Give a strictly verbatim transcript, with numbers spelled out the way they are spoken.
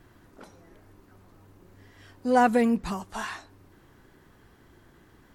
Loving Papa,